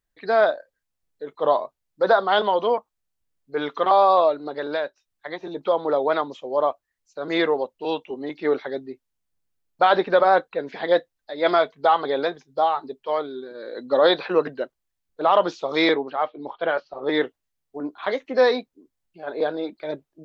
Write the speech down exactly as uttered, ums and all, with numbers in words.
كده القراءه بدا معايا الموضوع بالقراءه، المجلات، الحاجات اللي بتبقى ملونه مصوره، سمير وبطوط وميكي والحاجات دي. بعد كده بقى كان في حاجات ايامها بتتباع مجلات، بتتباع عند بتوع ال- الجرايد، حلوه جدا، العربي الصغير ومش عارف المخترع الصغير وحاجات كده ايه. يعني يعني كانت